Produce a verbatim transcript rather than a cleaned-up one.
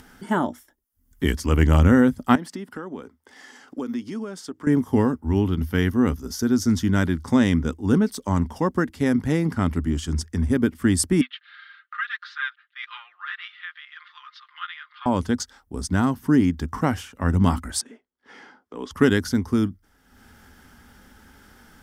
Health. It's Living on Earth. I'm Steve Curwood. When the U S Supreme Court ruled in favor of the Citizens United claim that limits on corporate campaign contributions inhibit free speech, critics said the already heavy influence of money in politics was now freed to crush our democracy. Those critics include